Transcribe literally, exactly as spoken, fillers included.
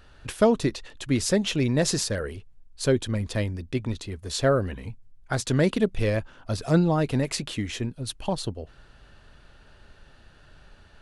but felt it to be essentially necessary, so to maintain the dignity of the ceremony, as to make it appear as unlike an execution as possible.